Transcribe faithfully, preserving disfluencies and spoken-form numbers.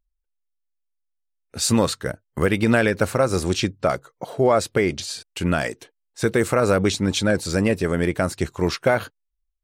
Сноска. В оригинале эта фраза звучит так: «Who has pages tonight?» С этой фразы обычно начинаются занятия в американских кружках,